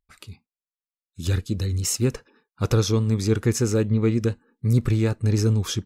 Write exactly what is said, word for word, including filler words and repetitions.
Яркий дальний свет, отраженный в зеркальце заднего вида, неприятно резанувший